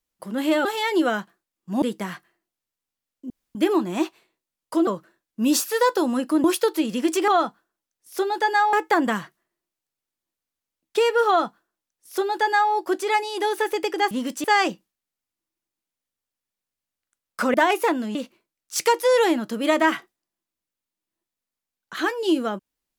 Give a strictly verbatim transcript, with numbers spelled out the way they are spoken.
この部屋、この部屋には持っていた。でもね、今度密室だと思い込んで、もう一つ入り口が、その棚をあったんだ。警部補、その棚をこちらに移動させてください。入り口さい。これ第三の家、地下通路への扉だ。犯人は